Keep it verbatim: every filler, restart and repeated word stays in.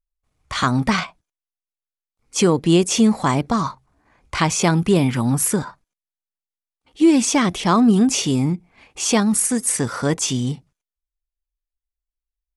唐代。久别亲怀抱，他乡变容色。月下调鸣琴，相思此何极？